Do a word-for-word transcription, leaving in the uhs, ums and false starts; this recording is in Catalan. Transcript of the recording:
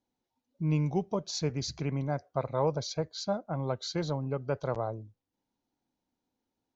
Ningú pot ser discriminat per raó de sexe en l'accés a un lloc de treball.